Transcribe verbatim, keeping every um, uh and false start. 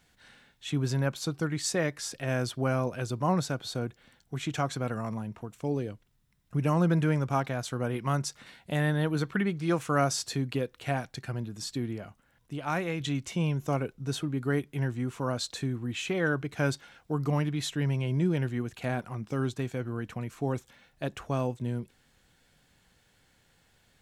She was in episode thirty-six, as well as a bonus episode where she talks about her online portfolio. We'd only been doing the podcast for about eight months, and it was a pretty big deal for us to get Kat to come into the studio. The I A G team thought it, this would be a great interview for us to reshare because we're going to be streaming a new interview with Kat on Thursday, February twenty-fourth at twelve noon.